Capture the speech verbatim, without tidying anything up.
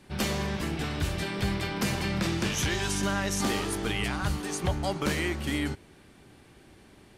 шестнадцать лет, приятный с обреки.